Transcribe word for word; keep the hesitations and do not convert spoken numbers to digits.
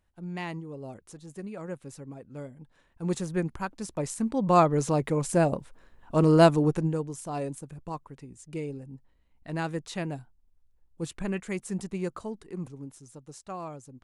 a manual art such as any artificer might learn, and which has been practiced by simple barbers like yourself, on a level with the noble science of Hippocrates, Galen, and Avicenna, which penetrates into the occult influences of the stars and